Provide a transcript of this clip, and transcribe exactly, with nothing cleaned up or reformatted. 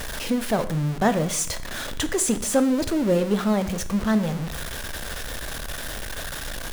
who felt embarrassed, took a seat some little way behind his companion.